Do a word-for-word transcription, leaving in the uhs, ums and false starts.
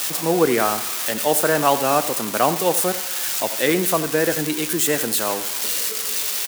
Moria en offer hem aldaar tot een brandoffer op een van de bergen die ik u zeggen zal.